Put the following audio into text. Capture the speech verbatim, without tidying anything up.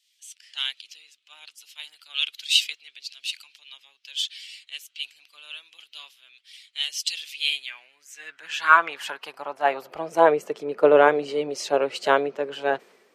Tak, i to jest bardzo fajny kolor, który świetnie będzie nam się komponował też z pięknym kolorem bordowym, z czerwienią, z beżami wszelkiego rodzaju, z brązami, z takimi kolorami ziemi, z szarościami, także